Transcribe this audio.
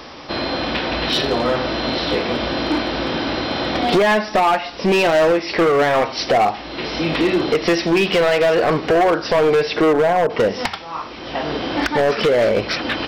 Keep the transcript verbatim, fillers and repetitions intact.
Snore. He's chicken. Yeah, Stosh, it's me. I always screw around with stuff. Yes, you do. It's this week and I got I'm bored, so I'm gonna screw around with this. Okay.